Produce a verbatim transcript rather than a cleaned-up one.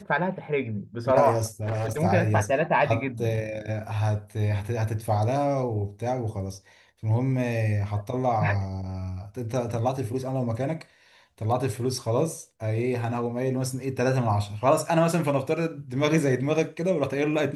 ادفع لها تحرجني لا يا بصراحه. اسطى، لا يا كنت اسطى، ممكن عادي يا ادفع اسطى. ثلاثه عادي هت جدا. هت هت هتدفع لها وبتاع وخلاص. المهم هتطلع. انت طلعت الفلوس، انا لو مكانك طلعت الفلوس خلاص. ايه، انا هقوم قايل مثلا ايه تلاتة من عشرة خلاص. انا مثلا فنفترض دماغي زي دماغك كده، ورحت قايل لا